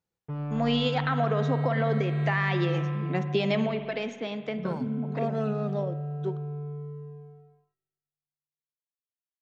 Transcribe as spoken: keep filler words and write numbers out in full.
muy amoroso con los detalles, las tiene muy presente, entonces No, no no, creo no, que no, no. Yo